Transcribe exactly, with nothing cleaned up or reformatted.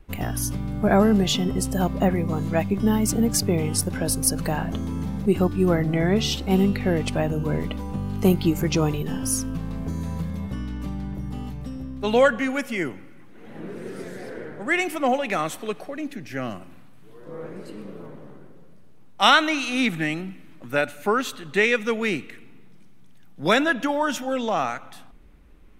podcast, where our mission is to help everyone recognize and experience the presence of God. We hope you are nourished and encouraged by the Word. Thank you for joining us. The Lord be with you. A reading from the Holy Gospel according to John. On the evening of that first day of the week, when the doors were locked,